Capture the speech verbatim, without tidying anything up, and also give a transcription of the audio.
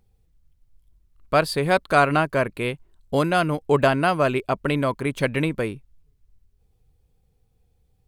ਪਰ ਸਿਹਤ ਕਾਰਣਾਂ ਕਰਕੇ ਉਨ੍ਹਾਂ ਨੂੰ ਉਡਾਣਾਂ ਵਾਲੀ ਆਪਣੀ ਨੌਕਰੀ ਛੱਡਣੀ ਪਈ।